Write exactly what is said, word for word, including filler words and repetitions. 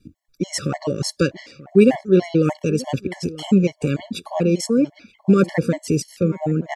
is high gloss, but we don't really like that as much because it can get damaged quite easily. My preference is for more